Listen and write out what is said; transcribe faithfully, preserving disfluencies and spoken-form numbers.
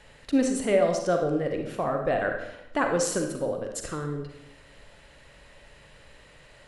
To Missus Hale's double knitting far better. That was sensible of its kind.